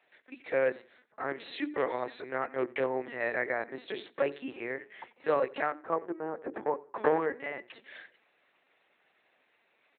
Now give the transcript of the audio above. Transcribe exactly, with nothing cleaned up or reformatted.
because I'm super awesome, not no dome head. I got Mister Spiky here. He's all like, come to Mount the coronet.